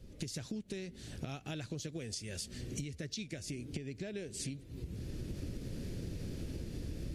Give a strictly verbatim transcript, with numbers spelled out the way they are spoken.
que se ajuste a, a las consecuencias. Y esta chica, si, que declare... Si,